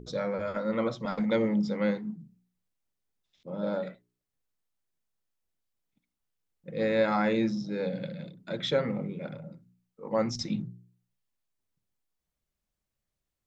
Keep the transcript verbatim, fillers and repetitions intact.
يعني أنا بسمع أجنبي من زمان. ف إيه عايز آه، أكشن ولا رومانسي؟